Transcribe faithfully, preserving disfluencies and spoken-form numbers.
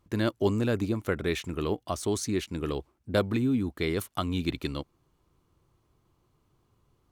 ത്തിന് ഒന്നിലധികം ഫെഡറേഷനുകളോ അസോസിയേഷനുകളോ ഡബ്ല്യുയുകെഎഫ് അംഗീകരിക്കുന്നു.